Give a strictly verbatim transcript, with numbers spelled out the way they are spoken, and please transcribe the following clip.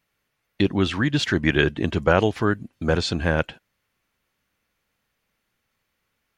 It was redistributed into Battleford, Medicine Hat.